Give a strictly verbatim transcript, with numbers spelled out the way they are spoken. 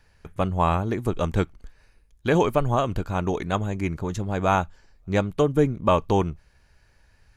văn hóa, lĩnh vực ẩm thực. Lễ hội văn hóa ẩm thực Hà Nội năm hai nghìn không trăm hai mươi ba nhằm tôn vinh, bảo tồn